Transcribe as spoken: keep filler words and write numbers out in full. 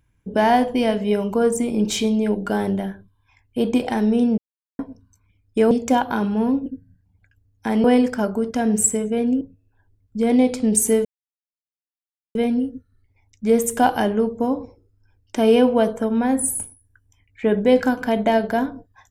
Baadhi ya viongozi nchini Uganda: Idi Amin, Yoweri Among, Yoweri Kaguta Museveni, Janet Museveni, Jessica Alupo, Tayewa Thomas, Rebecca Kadaga